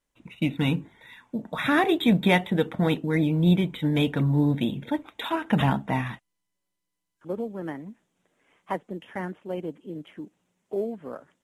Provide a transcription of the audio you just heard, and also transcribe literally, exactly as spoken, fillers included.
excuse me, how did you get to the point where you needed to make a movie? Let's talk about that. Little Women has been translated into over